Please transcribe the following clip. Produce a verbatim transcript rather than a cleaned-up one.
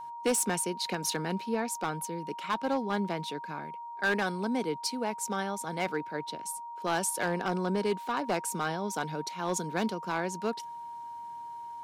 This message comes from N P R sponsor, the Capital One Venture Card. Earn unlimited two x miles on every purchase. Plus, earn unlimited five x miles on hotels and rental cars booked